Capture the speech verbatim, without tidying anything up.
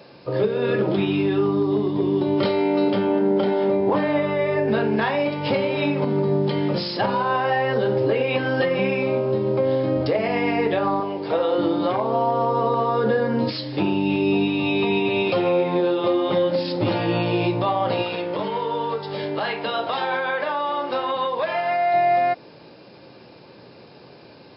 Could wheel when the night came, silently lay dead on Culloden's field. Speed, bonny boat, like the bird on the